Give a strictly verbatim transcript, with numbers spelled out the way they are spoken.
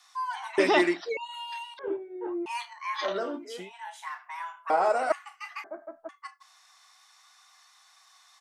Aquele... Eu não tiro o chapéu. Para.